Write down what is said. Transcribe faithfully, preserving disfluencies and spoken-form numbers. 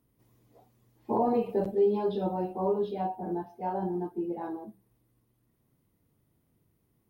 Fou amic de Plini el Jove i fou elogiat per Marcial en un epigrama.